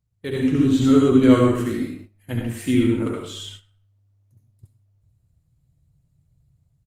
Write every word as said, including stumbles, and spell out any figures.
It includes no bibliography and few notes.